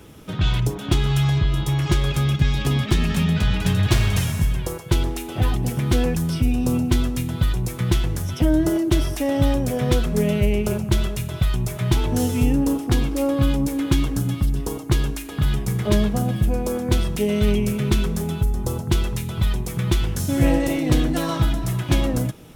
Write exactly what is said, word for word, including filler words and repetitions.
Ready or not,